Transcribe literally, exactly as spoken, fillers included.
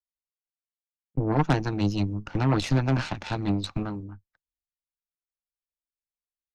我反正没见过，可能我去的那个海滩没人冲浪吧。